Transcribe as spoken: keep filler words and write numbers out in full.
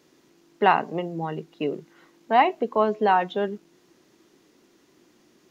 plasmid molecule, right? Because larger